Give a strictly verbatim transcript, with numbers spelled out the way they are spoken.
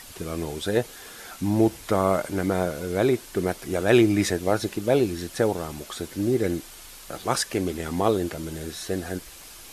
tila nousee. Mutta nämä välittömät ja välilliset, varsinkin välilliset seuraamukset, niiden laskeminen ja mallintaminen, senhän